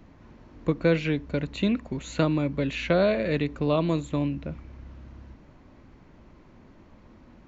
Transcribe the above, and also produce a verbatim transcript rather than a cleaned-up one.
покажи картинку самая большая реклама зонда